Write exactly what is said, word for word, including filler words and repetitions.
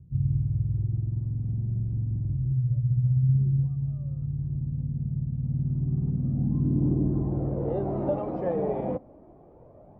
In the noche.